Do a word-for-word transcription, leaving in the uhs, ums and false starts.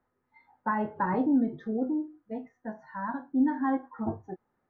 Bei beiden Methoden wächst das Haar innerhalb kurzer